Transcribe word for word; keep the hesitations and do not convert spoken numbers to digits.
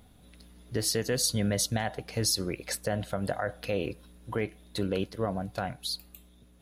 The city's numismatic history extends from the Archaic Greek to late Roman times.